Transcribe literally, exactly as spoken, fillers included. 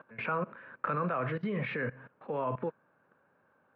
伤，可能导致近视或不